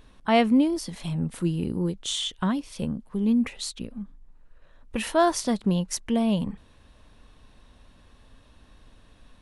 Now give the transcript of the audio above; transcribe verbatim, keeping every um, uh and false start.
I have news of him for you which I think will interest you. But first let me explain.